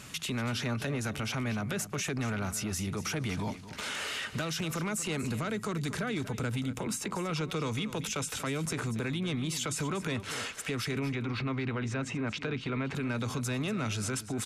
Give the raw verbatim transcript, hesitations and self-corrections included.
Na naszej antenie zapraszamy na bezpośrednią relację z jego przebiegu. Dalsze informacje. Dwa rekordy kraju poprawili polscy kolarze torowi podczas trwających w Berlinie Mistrzostw Europy. W pierwszej rundzie drużynowej rywalizacji na cztery kilometry na dochodzenie nasz zespół